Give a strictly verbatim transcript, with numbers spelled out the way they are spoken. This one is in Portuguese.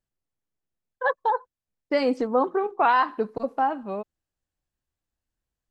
Gente, vamos para o quarto, por favor.